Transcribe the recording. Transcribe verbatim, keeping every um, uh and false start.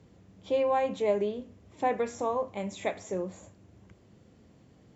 K Y Jelly Fibrosol and Strepsils